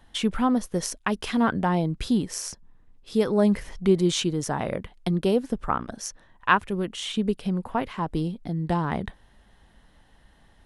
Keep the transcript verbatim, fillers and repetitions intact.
She promised this, "I cannot die in peace." He at length did as she desired, and gave the promise, after which she became quite happy and died.